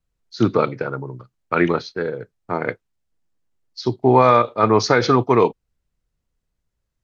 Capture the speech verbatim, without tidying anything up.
スーパーみたいなものがありまして、はい。そこは、あの、最初の頃、